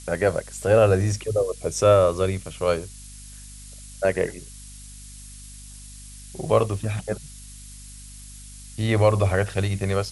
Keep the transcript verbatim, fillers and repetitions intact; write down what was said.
عجبك ستايلها لذيذ كده وتحسها ظريفة شوية. حاجة. وبرضه في حاجات، في برضه حاجات خليجي تاني بس